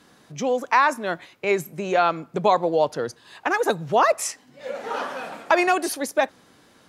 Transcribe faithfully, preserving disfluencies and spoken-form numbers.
Jules Asner is the, um, the Barbara Walters. And I was like, what? I mean, no disrespect.